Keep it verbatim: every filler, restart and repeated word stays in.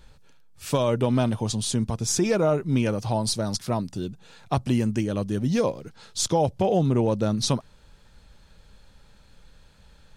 för de människor som sympatiserar med att ha en svensk framtid att bli en del av det vi gör. Skapa områden som